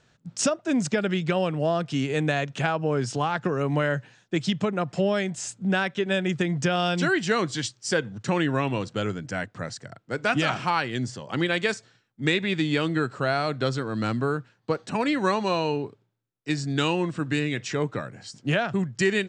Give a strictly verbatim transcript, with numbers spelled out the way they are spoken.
something's going to be going wonky in that Cowboys locker room where they keep putting up points, not getting anything done. Jerry Jones just said Tony Romo is better than Dak Prescott. That, that's yeah. a high insult. I mean, I guess maybe the younger crowd doesn't remember, but Tony Romo is known for being a choke artist. Yeah. Who didn't